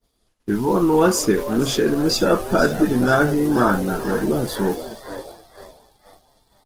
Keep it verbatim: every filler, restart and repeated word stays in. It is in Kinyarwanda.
Yvonne Uwase, umusheri mushya wa Padiri Nahimana bari basohokanye.